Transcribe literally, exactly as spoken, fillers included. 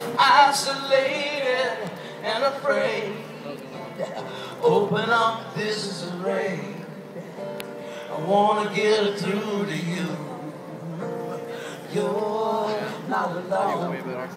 isolated and afraid. Open up, this is a raid. I want to get it through to you. You're not alone.